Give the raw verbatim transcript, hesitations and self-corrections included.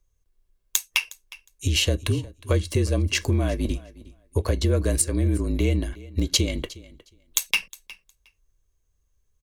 ishatu wagitezamu kikumi abiri okagibaganisamu emirundi ena nikyenda.